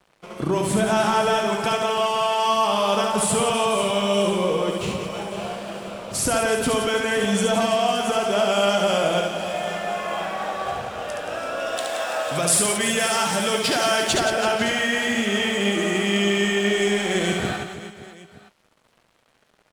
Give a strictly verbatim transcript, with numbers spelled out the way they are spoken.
رفع على القنا رأسك سر تو به نیزه ها زدن و سوی اهلک کلبی